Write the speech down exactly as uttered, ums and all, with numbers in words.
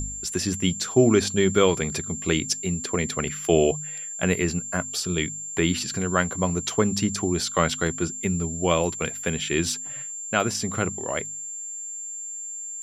This is the tallest new building to complete in twenty twenty-four, and it is an absolute beast. It's going to rank among the twenty tallest skyscrapers in the world when it finishes. Now, this is incredible, right?